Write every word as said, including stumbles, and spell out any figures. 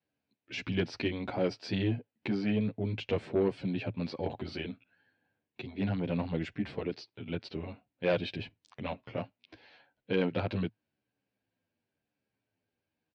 Spiel jetzt gegen K S C gesehen und davor, finde ich, hat man es auch gesehen. Gegen wen haben wir da nochmal gespielt vor letzt, letzte Woche? Ja, richtig, genau, klar. Äh, da hatte mit